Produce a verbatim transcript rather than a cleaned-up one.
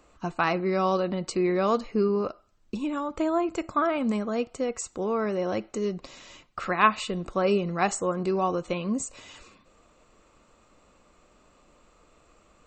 a five-year-old and a two-year-old who, you know, they like to climb, they like to explore, they like to crash and play and wrestle and do all the things.